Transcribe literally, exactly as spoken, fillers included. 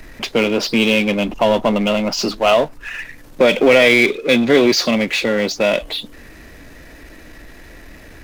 to go to this meeting and then follow up on the mailing list as well. But what I, at the very least, want to make sure is that